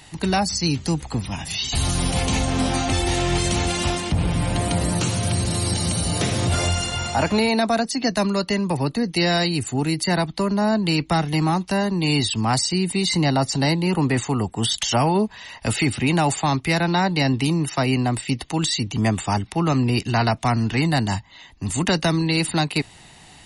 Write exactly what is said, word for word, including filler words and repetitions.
Glasy tompoko vavy. Araka ny namparatsika tamin'ny lohatenim-baovao teo dia ivory tsy ara-potoana ny parlemanta ny zoma sivy sy ny alatsinainy roa ambin'ny folo aogositra zao fivoriana ho fampiarana ny andininy fahenina amby fitopolo sy dimy amby valopolo amin'ny lalam-panorenana nivoatra tamin'ny flanke